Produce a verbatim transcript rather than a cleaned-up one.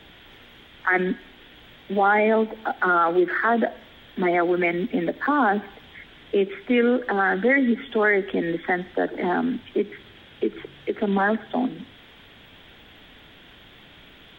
And while uh, we've had Maya women in the past, it's still uh, very historic in the sense that um, it's it's it's a milestone.